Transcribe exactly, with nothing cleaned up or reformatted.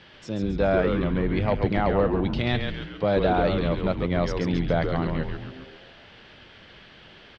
and uh, you know, maybe helping out wherever we can, but uh, you know, if nothing else, getting you back on here.